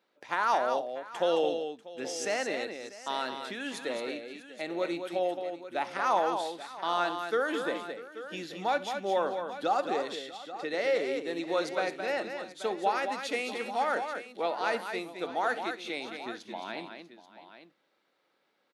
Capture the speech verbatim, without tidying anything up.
Powell told the Senate on Tuesday and what he told the House on Thursday. He's much more dovish today than he was back then. So why the change of heart? Well, I think the market changed his mind.